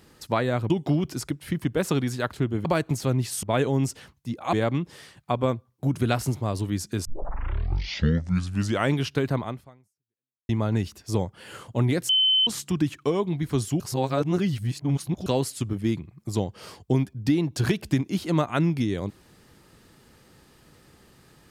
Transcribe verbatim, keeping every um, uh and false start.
zwei Jahre so gut. Es gibt viel, viel bessere, die sich aktuell bewerben. Arbeiten zwar nicht so bei uns, die abwerben, aber gut, wir lassen es mal so, wie es ist. So wie wir sie eingestellt haben anfangs, die mal nicht. So, und jetzt musst du dich irgendwie versuchen, auch einen Riechwicht rauszubewegen. So, und den Trick, den ich immer angehe und